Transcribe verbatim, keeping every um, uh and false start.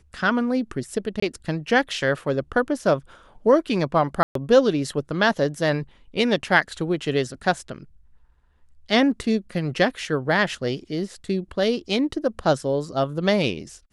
commonly precipitates conjecture for the purpose of working upon probabilities with the methods and in the tracks to which it is accustomed. And to conjecture rashly is to play into the puzzles of the maze.